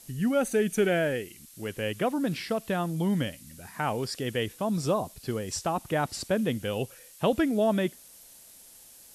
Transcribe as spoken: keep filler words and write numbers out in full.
U S A Today. With a government shutdown looming, the House gave a thumbs up to a stopgap spending bill helping lawmakers